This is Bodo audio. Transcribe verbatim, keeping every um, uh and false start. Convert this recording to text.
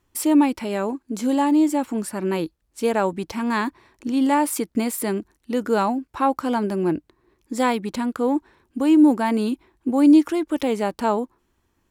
से मायथाइयाव झुलानि जाफुंसारनाय, जेराव बिथाङा लीला चिटनेसजों लोगोआव फाव खालामदोंमोन, जाय बिथांखौ बै मुगानि बयनिख्रुइ फोथायजाथाव